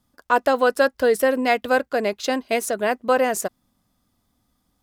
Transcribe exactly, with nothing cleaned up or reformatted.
आतां वचत थंयसर नॅटवर्क कनॅक्शन हें सगळ्यांत बरें आसा.